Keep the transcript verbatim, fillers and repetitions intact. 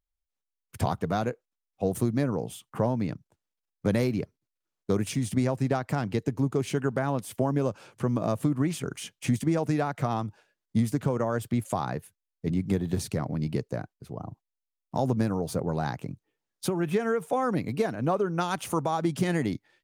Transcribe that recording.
We've talked about it. Whole food minerals, chromium, vanadium. Go to choose to be healthy dot com. Get the glucose sugar balance formula from uh, Food Research. choose to be healthy dot com. Use the code R S B five, and you can get a discount when you get that as well. All the minerals that we're lacking. So regenerative farming, again, another notch for Bobby Kennedy.